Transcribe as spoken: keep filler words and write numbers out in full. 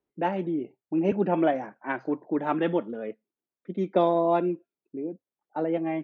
ได้ดิมึงให้กูทำอะไรอะอากูกูทำได้หมดเลยพิธีกรหรืออะไรยังไง